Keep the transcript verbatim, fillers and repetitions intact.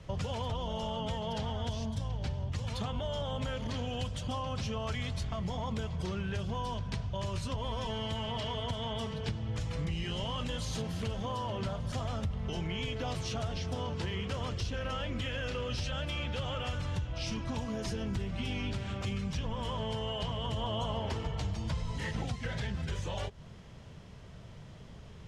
تمام رودها جاری، تمام قله ها آزاد، میان سفره ها لبخند، امید از چشم ها پیدا. چه رنگ روشنی دارد شکوه زندگی اینجا. نیروی انتظار